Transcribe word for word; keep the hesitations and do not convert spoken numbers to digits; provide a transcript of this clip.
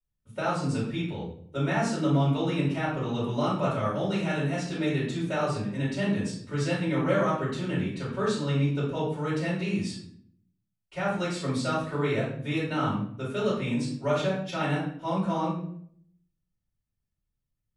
thousands of people, the mass in the Mongolian capital of Ulaanbaatar only had an estimated two thousand in attendance, presenting a rare opportunity to personally meet the Pope for attendees. Catholics from South Korea, Vietnam, the Philippines, Russia, China, Hong Kong,